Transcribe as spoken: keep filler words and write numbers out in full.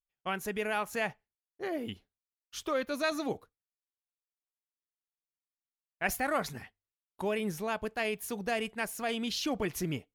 Он собирался... Эй, что это за звук? Осторожно! Корень зла пытается ударить нас своими щупальцами!